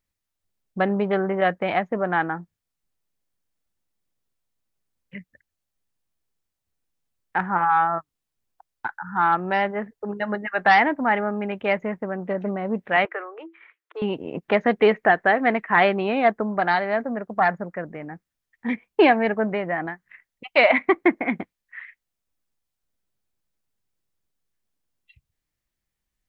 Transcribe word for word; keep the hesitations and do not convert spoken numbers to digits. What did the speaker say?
बन भी जल्दी जाते हैं, ऐसे बनाना। हाँ। हाँ, मैं जैसे तुमने मुझे बताया ना तुम्हारी मम्मी ने कि ऐसे ऐसे बनते हैं, तो मैं भी ट्राई करूंगी कि कैसा टेस्ट आता है। मैंने खाए नहीं है, या तुम बना लेना तो मेरे को पार्सल कर देना या मेरे को दे जाना, ठीक है।